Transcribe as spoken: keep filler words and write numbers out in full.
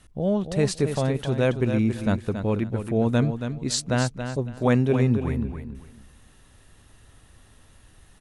All testify to their belief that the body before them is that of Gwendoline Wynne.